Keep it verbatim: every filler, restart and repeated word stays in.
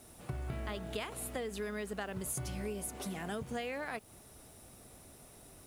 I guess those rumors about a mysterious piano player are...